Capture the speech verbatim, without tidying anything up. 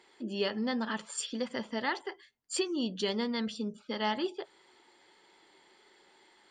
i d-yernan ɣer tsekla tatrart d tin yeǧǧan anamek n tetrarit